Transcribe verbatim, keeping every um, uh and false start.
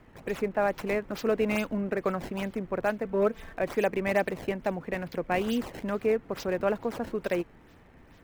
La presidenta Bachelet no solo tiene un reconocimiento importante por haber sido la primera presidenta mujer en nuestro país, sino que por sobre todas las cosas su trayectoria